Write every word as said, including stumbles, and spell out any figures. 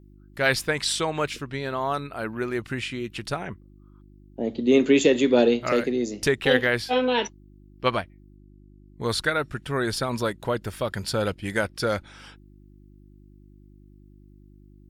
Guys, thanks so much for being on. I really appreciate your time. Thank you, Dean. Appreciate you, buddy. All Take right. it easy. Take care, Thanks guys. so much. Bye-bye. Well, Scott at Pretoria sounds like quite the fucking setup. You got... Uh,